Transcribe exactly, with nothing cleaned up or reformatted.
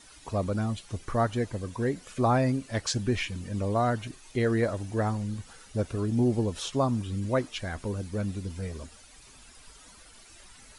Club announced the project of a great flying exhibition in the large area of ground that the removal of slums in Whitechapel had rendered available.